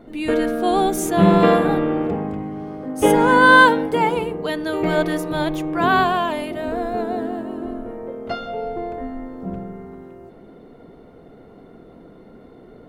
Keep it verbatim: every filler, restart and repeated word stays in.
Beautiful sun, someday when the world is much brighter.